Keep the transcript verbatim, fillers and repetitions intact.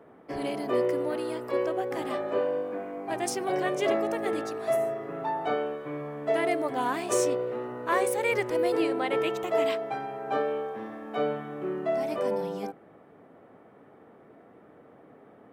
触れるぬくもりや言葉から私も感じることができます。誰もが愛し愛されるために生まれてきたから。誰かの言う